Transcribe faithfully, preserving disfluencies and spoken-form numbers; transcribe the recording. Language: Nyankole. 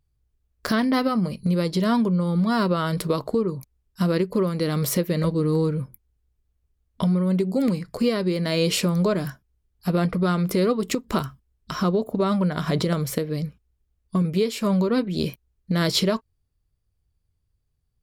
kandi abamwe nibagira ngu n'omwe abantu bakuru abarikurondera Museveni oburuuru. Omurundi gumwe kuyabiire nayeshongora abantu bamuteera obucupa ahabw'okuba ngu nahagira Museveni. Omu byeshongoro bye nakira